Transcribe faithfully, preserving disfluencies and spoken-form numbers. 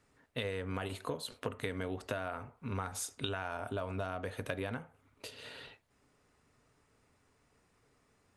eh, mariscos, porque me gusta más la, la onda vegetariana.